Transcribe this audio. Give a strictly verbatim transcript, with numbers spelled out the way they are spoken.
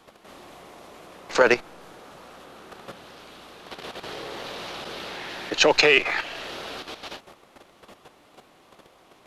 Freddie? It's okay.